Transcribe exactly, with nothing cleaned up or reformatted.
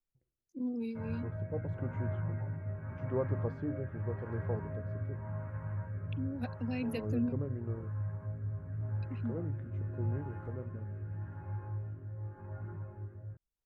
Oui, oui. Donc, c'est pas parce que tu, tu, tu dois t'effacer ou bien que je dois faire l'effort de t'accepter. Ouais, ouais, Genre, il y a quand exactement. même une, il y a quand même une culture commune, il y a quand même